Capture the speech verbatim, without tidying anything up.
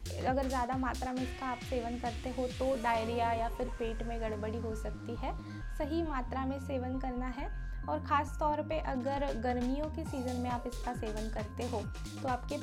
अगर ज़्यादा मात्रा में इसका आप सेवन करते हो तो डायरिया या फिर पेट में गड़बड़ी हो सकती है। सही मात्रा में सेवन करना है और ख़ास तौर पे अगर गर्मियों के सीज़न में आप इसका सेवन करते हो तो आपके